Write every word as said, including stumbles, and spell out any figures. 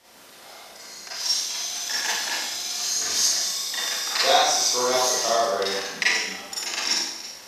Gas is thrown out the carburetor.